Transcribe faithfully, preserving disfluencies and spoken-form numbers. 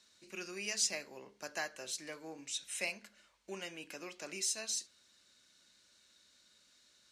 S'hi produïa sègol, patates, llegums, fenc, una mica d'hortalisses.